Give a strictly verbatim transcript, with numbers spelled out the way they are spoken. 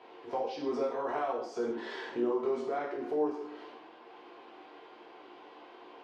thought she was at her house, and, you know, it goes back and forth.